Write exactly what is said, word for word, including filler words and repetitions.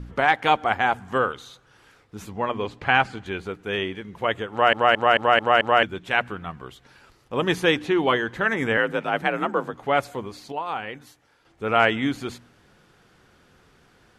back up a half verse. This is one of those passages that they didn't quite get right, right, right, right, right, right, the chapter numbers. Now, let me say, too, while you're turning there, that I've had a number of requests for the slides that I use this